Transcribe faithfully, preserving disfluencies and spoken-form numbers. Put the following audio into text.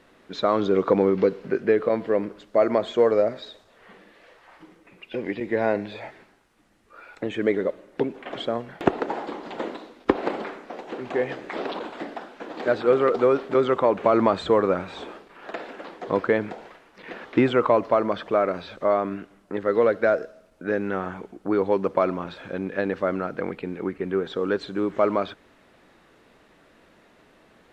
the sounds that'll come of it, but they come from palmas sordas. So if you take your hands, and it should make like a boom sound. Okay. That's those are those those are called palmas sordas. Okay. These are called palmas claras. Um, if I go like that, then uh, we'll hold the palmas, and and if I'm not, then we can we can do it. So let's do palmas.